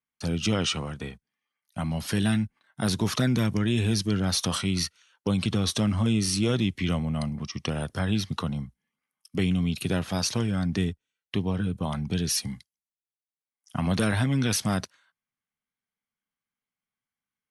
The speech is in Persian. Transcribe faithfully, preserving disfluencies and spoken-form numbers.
سر جایش آورده. اما فعلا از گفتن درباره حزب رستاخیز با اینکه داستان‌های زیادی پیرامون آن وجود دارد پرهیز می‌کنیم، به این امید که در فصل‌های آینده دوباره به آن برسیم. اما در همین قسمت